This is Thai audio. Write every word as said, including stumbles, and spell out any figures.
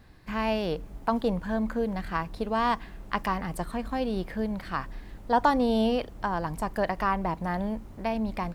ใช่ต้องกินเพิ่มขึ้นนะคะคิดว่าอาการอาจจะค่อยๆดีขึ้นค่ะแล้วตอนนี้หลังจากเกิดอาการแบบนั้นได้มีการ